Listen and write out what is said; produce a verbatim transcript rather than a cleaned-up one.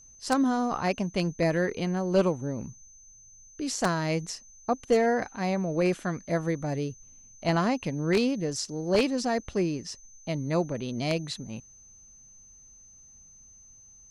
Somehow I can think better in a little room. Besides, up there I am away from everybody, and I can read as late as I please, and nobody nags me.